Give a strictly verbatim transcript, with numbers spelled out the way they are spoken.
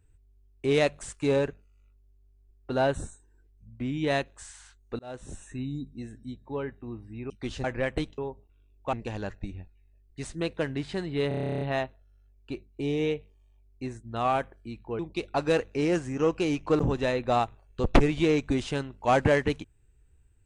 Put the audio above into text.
A x square plus B x plus C is equal to zero quadratic कौन कहलाती है, जिसमें condition ये है कि ए इज नॉट इक्वल, क्योंकि अगर ए जीरो के इक्वल हो जाएगा तो फिर ये इक्वेशन क्वाड्रेटिक